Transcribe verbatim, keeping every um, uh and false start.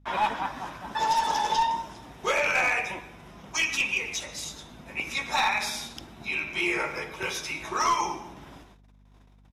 Well, lad, we'll give you a test. And if you pass, you'll be on the Krusty Crew.